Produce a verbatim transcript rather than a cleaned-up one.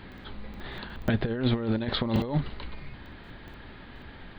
Right there is where the next one will go.